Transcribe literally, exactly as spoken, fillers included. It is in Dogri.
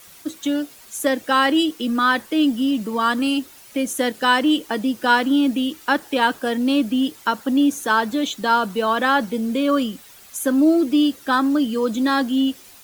च सरकारी इमारतें गी डुआने ते सरकारी अधिकारियें दी हत्या करने दी अपनी साजश दा ब्यौरा दिंदे होई समूह दी कम्म योजना गी